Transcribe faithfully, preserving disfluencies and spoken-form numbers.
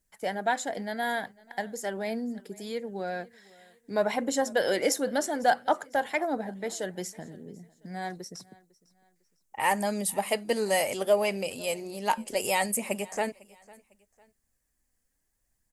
انا بعشق ان انا البس الوان كتير، وما بحبش اسبق الاسود مثلا، ده اكتر حاجه ما بحبش البسها، ال- ان انا البس اسود. انا مش بحب ال- الغوامق يعني، لا تلاقي عندي حاجات تانية.